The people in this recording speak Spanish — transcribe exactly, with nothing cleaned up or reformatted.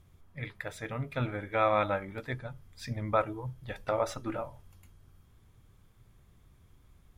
El caserón que albergaba la biblioteca, sin embargo, ya estaba saturado.